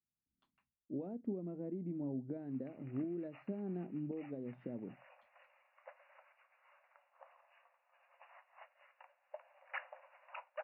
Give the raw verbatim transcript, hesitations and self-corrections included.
Watu wa magharibi mwa Uganda hula sana mboga ya shabwe.